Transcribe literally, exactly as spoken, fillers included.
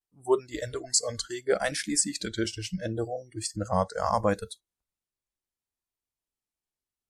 wurden die Änderungsanträge einschließlich der technischen Änderungen durch den Rat erarbeitet.